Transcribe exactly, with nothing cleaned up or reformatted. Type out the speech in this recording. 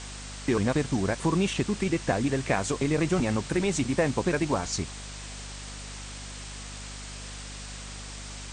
In apertura fornisce tutti i dettagli del caso e le regioni hanno tre mesi di tempo per adeguarsi.